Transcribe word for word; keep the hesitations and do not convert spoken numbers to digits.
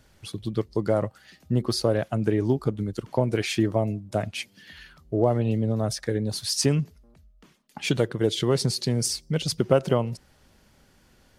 Tudor Plugaru, Nicu Soare, Andrei Luca, Dumitru Condrea și Ivan Danci. Oamenii minunați care ne susțin. Și dacă vreți și voi să ne susțineți, mergeți pe Patreon,